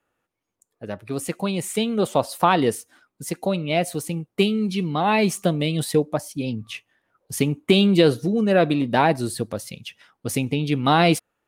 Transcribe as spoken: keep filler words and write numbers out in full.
Até porque você conhecendo as suas falhas, você conhece, você entende mais também o seu paciente. Você entende as vulnerabilidades do seu paciente. Você entende mais